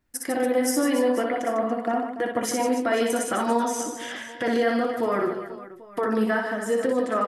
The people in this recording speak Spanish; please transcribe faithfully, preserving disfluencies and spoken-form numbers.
Es que regreso y no encuentro trabajo acá. De por sí en mi país estamos peleando por, por migajas. Yo tengo un trabajo